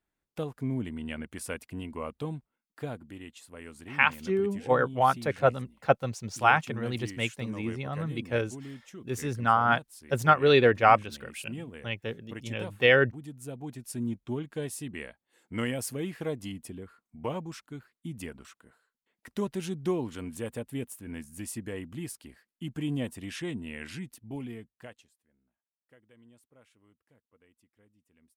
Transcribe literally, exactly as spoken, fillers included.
толкнули меня написать книгу о том, как беречь свое зрение на have to or протяжении want to всей cut them жизни. cut them some Я slack and очень really just надеюсь, make что things новое easy on them поколение because более this чуткое is к not информации, that's not really their job публичное и description. смелое, Like they're, you know, прочитав their их, будет заботиться не только о себе, но и о своих родителях, бабушках и дедушках. Кто-то же должен взять ответственность за себя и близких и принять решение жить более качественно. Когда меня спрашивают, как подойти к родителям с